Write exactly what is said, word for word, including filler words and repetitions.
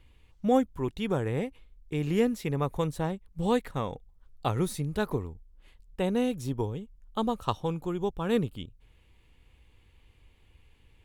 মই প্ৰতিবাৰে "এলিয়েন" চিনেমাখন চাই ভয় খাওঁ আৰু চিন্তা কৰোঁ তেনে এক জীৱই আমাক শাসন কৰিব পাৰে নেকি।